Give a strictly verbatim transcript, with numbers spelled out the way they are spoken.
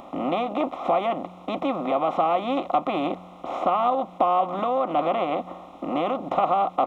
नेगिब फयद इति व्यवसायी अपि साओ पावलो नगरे निरुद्धः